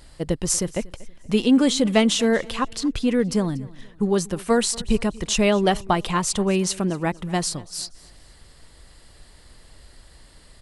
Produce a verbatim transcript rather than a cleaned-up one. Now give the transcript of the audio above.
At the Pacific, the English adventurer Captain Peter Dillon, who was the first to pick up the trail left by castaways from the wrecked vessels.